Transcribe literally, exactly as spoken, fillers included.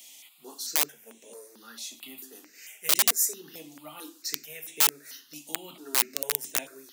what sort of a bowl I should give him. It didn't seem him right to give him the ordinary bowls that we